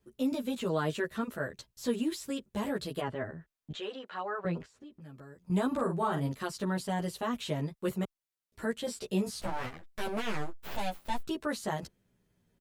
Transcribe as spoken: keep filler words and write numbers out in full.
Individualize your comfort so you sleep better together. J D Power ranks Sleep Number number one in customer satisfaction with purchased in-store. And now, save fifty percent